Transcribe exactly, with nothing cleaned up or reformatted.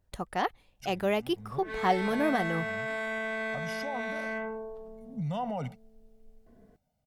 থকা এগৰাকী খুব ভাল মনৰ মানুহ।